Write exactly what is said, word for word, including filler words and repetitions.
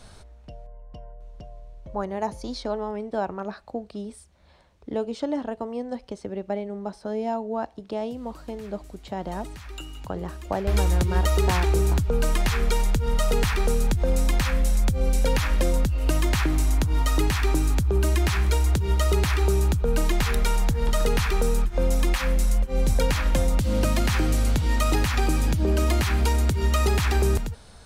Bueno, ahora sí llegó el momento de armar las cookies. Lo que yo les recomiendo es que se preparen un vaso de agua y que ahí mojen dos cucharas con las cuales van a armar cada capa.